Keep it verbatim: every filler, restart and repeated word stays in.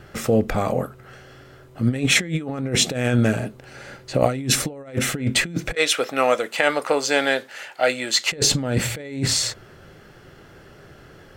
full power. Make sure you understand that. So I use fluoride-free toothpaste with no other chemicals in it. I use Kiss My Face.